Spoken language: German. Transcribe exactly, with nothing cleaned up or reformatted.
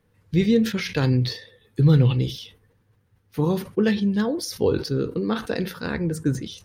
Vivien verstand immer noch nicht, worauf Ulla hinaus wollte, und machte ein fragendes Gesicht.